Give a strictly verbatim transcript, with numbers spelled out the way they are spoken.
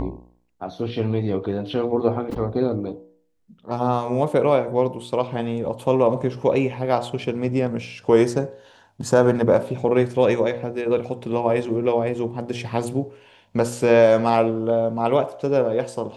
على السوشيال ميديا وكده. انت شايف برضه حاجة شبه كده ولا ايه؟ أنا موافق رأيك برضو الصراحة، يعني الأطفال بقى ممكن يشوفوا أي حاجة على السوشيال ميديا مش كويسة، بسبب إن بقى في حرية رأي وأي حد يقدر يحط اللي هو عايزه ويقول اللي هو عايزه ومحدش يحاسبه. بس آه، مع ال- مع الوقت ابتدى يحصل